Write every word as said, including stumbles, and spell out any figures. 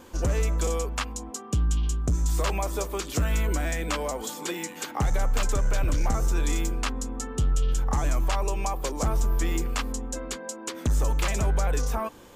Wake up, sold myself a dream, I ain't know I was asleep. I got pent up animosity, I unfollow my philosophy, so can't nobody talk.